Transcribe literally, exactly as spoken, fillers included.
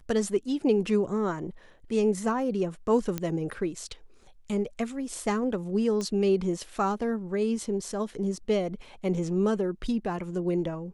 But as the evening drew on, the anxiety of both of them increased, and every sound of wheels made his father raise himself in his bed and his mother peep out of the window.